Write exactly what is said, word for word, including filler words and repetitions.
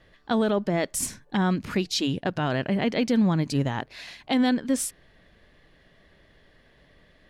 a little bit um, preachy about it. I, I, I didn't want to do that. And then this